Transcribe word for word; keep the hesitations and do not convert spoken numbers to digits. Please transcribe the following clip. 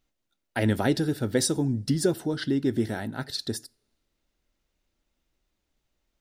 Eine weitere Verwässerung dieser Vorschläge wäre ein Akt des